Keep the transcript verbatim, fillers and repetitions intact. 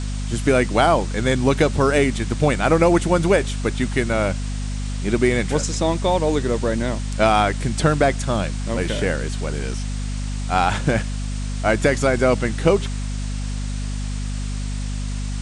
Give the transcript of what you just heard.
Just be like, wow, and then look up her age at the point. I don't know which one's which, but you can, uh, it'll be an interesting. What's the song called? I'll look it up right now. Uh, Can Turn Back Time by okay. Cher is what it is. Uh, all right, text line's open. Coach